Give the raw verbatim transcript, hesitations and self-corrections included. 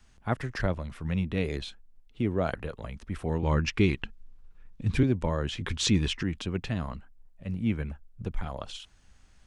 After traveling for many days, he arrived at length before a large gate, and through the bars he could see the streets of a town, and even the palace.